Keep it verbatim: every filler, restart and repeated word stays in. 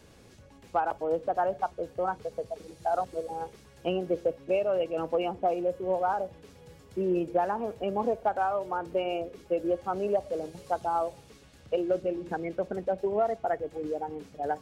para poder sacar a esas personas que se canalizaron, ¿verdad?, en el desespero de que no podían salir de sus hogares. Y ya las hemos rescatado más de, de diez familias que le hemos sacado en los deslizamientos frente a sus hogares para que pudieran entrar a